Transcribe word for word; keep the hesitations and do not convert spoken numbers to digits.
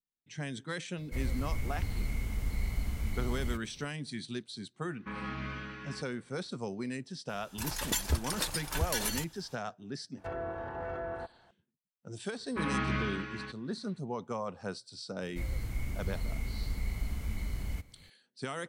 Transgression is not lacking, but whoever restrains his lips is prudent. And so, first of all, we need to start listening. If we want to speak well, we need to start listening. And the first thing we need to do is to listen to what God has to say about us. See, I reckon